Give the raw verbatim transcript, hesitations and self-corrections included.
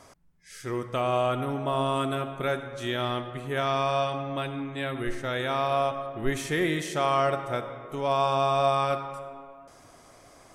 श्रुतानुमानप्रज्ञाभ्यां मन्यविषया विशेषार्थत्वात्